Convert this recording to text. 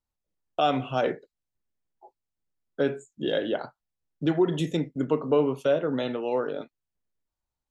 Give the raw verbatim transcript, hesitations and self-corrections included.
I'm hype. It's yeah, yeah. What did you think? The Book of Boba Fett or Mandalorian?